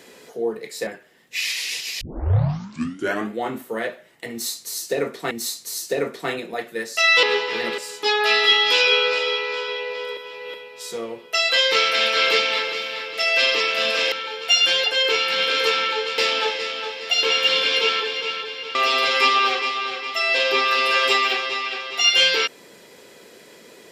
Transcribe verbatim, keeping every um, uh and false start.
chord, et cetera. Shh, down one fret, and instead of playing, instead of playing it like this, you're gonna, so.